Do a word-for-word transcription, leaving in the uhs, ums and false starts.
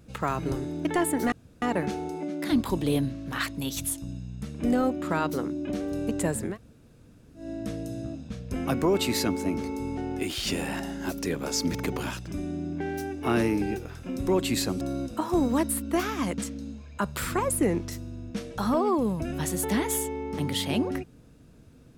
problem. It doesn't matter. Kein Problem, macht nichts. No problem. It doesn't matter. I brought you something. Ich äh, hab dir was mitgebracht. I brought you something. Oh, what's that? A present. Oh, was ist das? Ein Geschenk?